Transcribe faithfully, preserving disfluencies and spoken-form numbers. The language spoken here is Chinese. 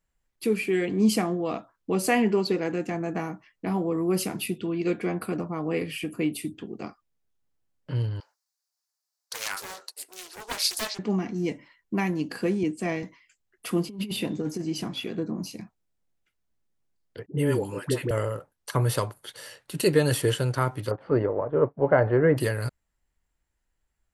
就是你想我我三十多岁来到加拿大，然后我如果想去读一个专科的话，我也是可以去读的。嗯，对呀、啊，你如果实在是不满意，那你可以再重新去选择自己想学的东西。对，因为我们这边他们小就这边的学生他比较自由啊，就是我感觉瑞典人